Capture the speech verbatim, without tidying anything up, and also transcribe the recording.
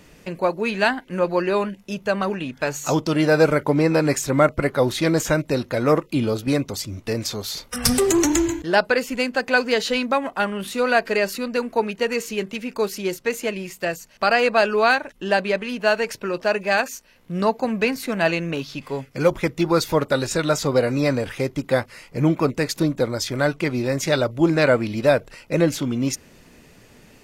en Coahuila, Nuevo León y Tamaulipas. Autoridades recomiendan extremar precauciones ante el calor y los vientos intensos. La presidenta Claudia Sheinbaum anunció la creación de un comité de científicos y especialistas para evaluar la viabilidad de explotar gas no convencional en México. El objetivo es fortalecer la soberanía energética en un contexto internacional que evidencia la vulnerabilidad en el suministro